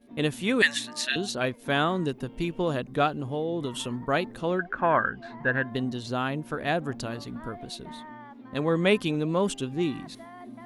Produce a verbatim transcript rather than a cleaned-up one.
In a few instances, I found that the people had gotten hold of some bright-colored cards that had been designed for advertising purposes, and were making the most of these.